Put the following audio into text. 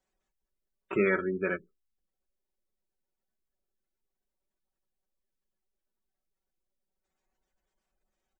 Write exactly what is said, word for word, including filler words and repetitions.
Che ridere.